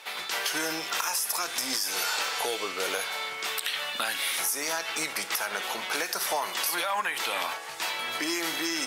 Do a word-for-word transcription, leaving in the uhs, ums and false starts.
Für einen Astra Diesel Kurbelwelle. Nein. Seat Ibiza, eine komplette Front. Hab ich auch nicht da. B M W